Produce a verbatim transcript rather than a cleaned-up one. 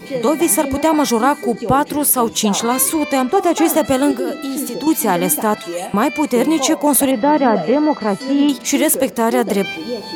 Dovii s-ar putea majora cu patru sau cinci la sută. Toate acestea pe lângă instituții ale statului mai puternice, consolidarea democrației și respectarea drepturilor.